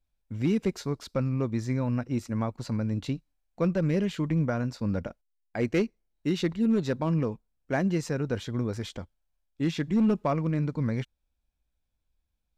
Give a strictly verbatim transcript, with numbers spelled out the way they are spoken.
VFX works పనుల్లో బిజీగా ఉన్న ఈ సినిమాకు సంబంధించి కొంతమేర షూటింగ్ బ్యాలెన్స్ ఉందట. అయితే ఈ షెడ్యూల్లో జపాన్లో ప్లాన్ చేశారు దర్శకుడు వశిష్ఠ. ఈ షెడ్యూల్లో పాల్గొనేందుకు మెగా